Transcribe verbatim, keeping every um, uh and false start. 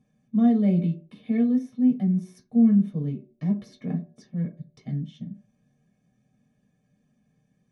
My lady carelessly and scornfully abstracts her attention.